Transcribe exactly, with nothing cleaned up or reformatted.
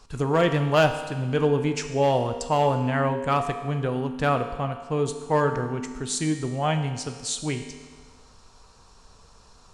To the right and left, in the middle of each wall, a tall and narrow Gothic window looked out upon a closed corridor which pursued the windings of the suite.